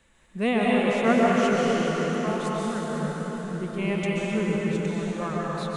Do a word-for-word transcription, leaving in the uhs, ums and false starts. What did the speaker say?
Then the sergeant showed him across the river and began to remove his torn garments.